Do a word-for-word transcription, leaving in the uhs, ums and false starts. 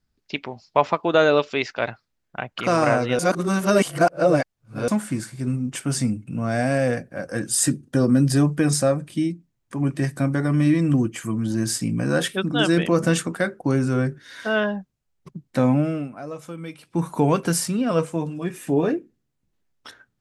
Tipo, qual faculdade ela fez, cara? Aqui no Cara, Brasil. só que eu falei que ela é educação física, que não- tipo assim, não é, é- é- se, pelo menos eu pensava que o intercâmbio era meio inútil, vamos dizer assim, mas acho Eu que inglês é também, importante mano. em qualquer coisa, né? É, Então, ela foi meio que por conta, assim, ela formou e foi.